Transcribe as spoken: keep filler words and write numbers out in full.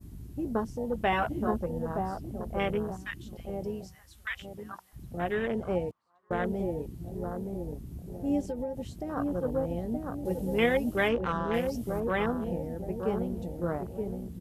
He bustled about helping us, adding such dainties as fresh milk, butter, and eggs to our menu. He is a rather stout little man, with merry gray eyes and brown hair beginning to gray.